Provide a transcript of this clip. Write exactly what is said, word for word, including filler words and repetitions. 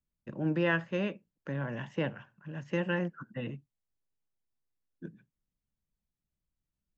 un viaje, pero a la sierra. A la sierra es donde